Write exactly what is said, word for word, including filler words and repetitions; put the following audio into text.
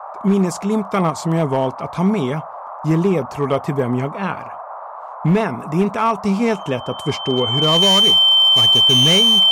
Minnesglimtarna som jag valt att ha med ger ledtrådar till vem jag är. Men det är inte alltid helt lätt att förstå hur det har varit, varken för mig